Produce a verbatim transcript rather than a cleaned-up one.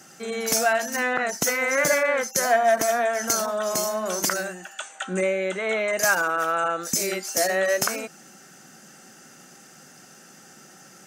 जीवन तेरे चरणों में मेरे राम इतनी